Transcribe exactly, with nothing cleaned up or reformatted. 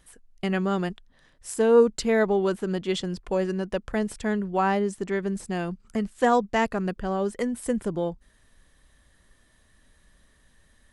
in a moment. So terrible was the magician's poison that the prince turned white as the driven snow, and fell back on the pillows insensible.